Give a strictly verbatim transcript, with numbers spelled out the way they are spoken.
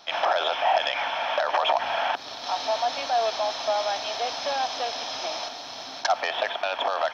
In present heading Air Force One. Affirmative, I will confirm an injector after six minutes. Copy, six minutes for evacuation.